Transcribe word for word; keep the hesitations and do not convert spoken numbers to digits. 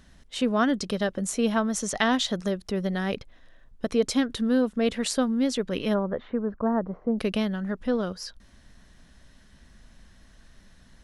She wanted to get up and see how Missus Ashe had lived through the night, but the attempt to move made her so miserably ill that she was glad to sink again on her pillows.